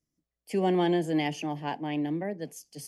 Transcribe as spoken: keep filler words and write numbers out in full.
two one one is a national hotline number that's just